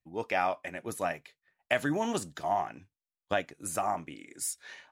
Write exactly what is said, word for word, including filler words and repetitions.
look out and it was like everyone was gone, like zombies.